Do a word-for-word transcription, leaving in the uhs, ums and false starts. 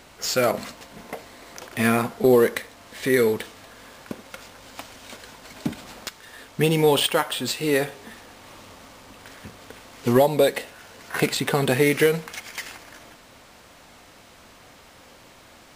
So, our auric field. Many more structures here. The rhombic hexaconahedron,